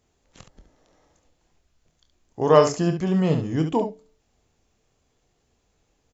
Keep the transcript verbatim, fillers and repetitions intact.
уральские пельмени ютуб